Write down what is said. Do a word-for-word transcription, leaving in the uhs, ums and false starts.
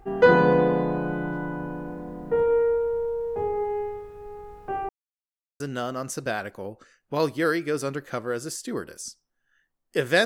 A nun on sabbatical, while Yuri goes undercover as a stewardess. Events